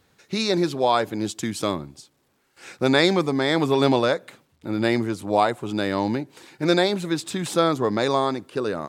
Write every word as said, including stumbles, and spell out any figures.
he and his wife and his two sons. The name of the man was Elimelech, and the name of his wife was Naomi, and the names of his two sons were Mahlon and Chilion.